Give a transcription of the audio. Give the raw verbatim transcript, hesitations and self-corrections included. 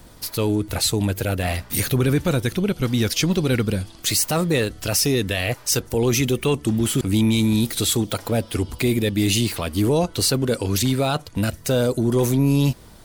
s tou trasou metra D. Jak to bude vypadat? Jak to bude probíhat? K čemu to bude dobré? Při stavbě trasy D se položí do toho tubusu výměník, to jsou takové trubky, kde běží chladivo, to se bude ohřívat nad úrovní